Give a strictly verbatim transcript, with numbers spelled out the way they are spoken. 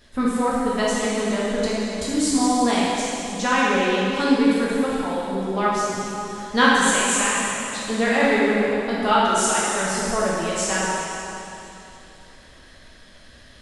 From fourth, the vestry window projected two small legs, gyrating, hungry for foothold with larceny, not to say sacrilege, and their every room a godless sight for a support of the established.